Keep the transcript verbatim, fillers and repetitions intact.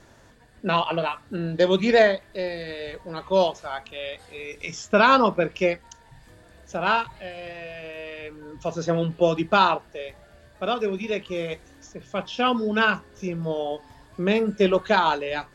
No, allora, mh, devo dire eh, una cosa che è, è strano, perché sarà, eh, forse siamo un po' di parte, però devo dire che se facciamo un attimo mente locale a